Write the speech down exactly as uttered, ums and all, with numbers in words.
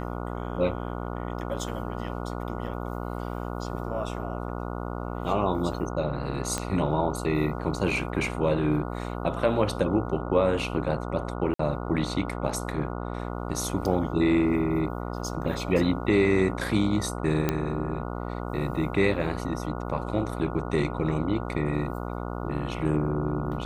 Ouais. Et t'es pas le seul à me le dire, donc c'est plutôt bien, quoi. C'est plutôt rassurant, en fait. Non, non, moi c'est ça. Euh, C'est normalement, c'est comme ça je- que je vois le. Après, moi, je t'avoue pourquoi je regarde pas trop la politique parce que c'est souvent des Ça, ça m'intéresse. d'actualités tristes, euh, et des guerres et ainsi de suite. Par contre, le côté économique, euh, je le,